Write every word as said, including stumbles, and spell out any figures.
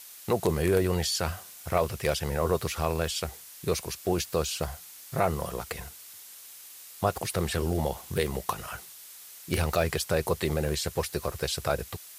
Nukuimme yöjunissa, rautatieasemin odotushalleissa, joskus puistoissa, rannoillakin. Matkustamisen lumo vei mukanaan. Ihan kaikesta ei kotiin menevissä postikorteissa taidettu